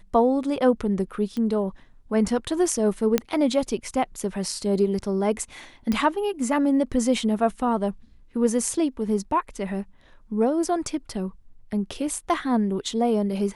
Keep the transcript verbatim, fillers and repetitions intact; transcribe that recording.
boldly opened the creaking door, went up to the sofa with energetic steps of her sturdy little legs, and having examined the position of her father, who was asleep with his back to her, rose on tiptoe and kissed the hand which lay under his